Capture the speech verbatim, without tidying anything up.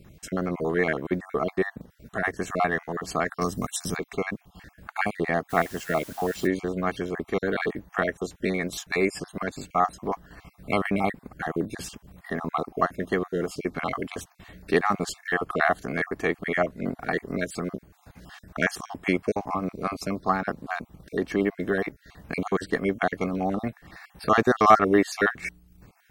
phenomenal. Yeah, we do, I did practice riding a motorcycle as much as I could. I yeah, practiced riding horses as much as I could. I practiced being in space as much as possible. Every night, I would just, you know, my wife and kid would go to sleep, and I would just get on this aircraft, and they would take me up, and I met some nice little people on, on some planet, but they treated me great. They'd always get me back in the morning. So I did a lot of research